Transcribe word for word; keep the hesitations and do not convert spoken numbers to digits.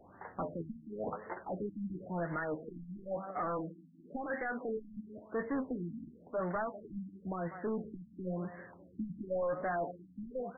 I think, yeah, I do think it's one of my, um, this is the, the route my food system for about